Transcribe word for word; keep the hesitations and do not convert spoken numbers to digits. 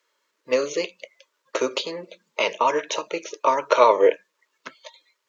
Music, cooking, and other topics are covered.